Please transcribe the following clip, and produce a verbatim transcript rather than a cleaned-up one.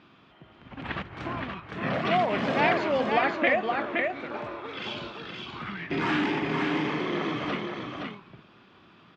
Oh, it's an actual Black Panther. Black Panther.